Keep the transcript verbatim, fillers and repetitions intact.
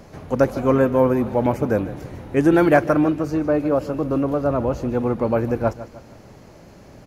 কোথায় কী করলে পরামর্শ দেন। এই জন্য আমি ডাক্তার মন্তসির ভাইকে অসংখ্য ধন্যবাদ জানাবো সিঙ্গাপুরের প্রবাসীদের কাছে।